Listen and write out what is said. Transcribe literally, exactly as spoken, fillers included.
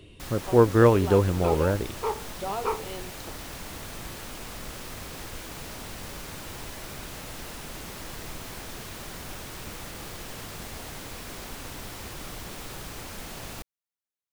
My poor girl, you know him already. Dog and...